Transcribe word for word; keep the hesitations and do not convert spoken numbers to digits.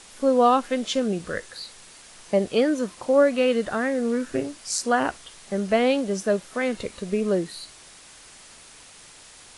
flew off in chimney bricks, and ends of corrugated iron roofing slapped and banged as though frantic to be loose.